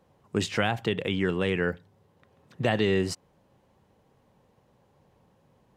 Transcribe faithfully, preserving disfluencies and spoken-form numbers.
was drafted a year later. That is,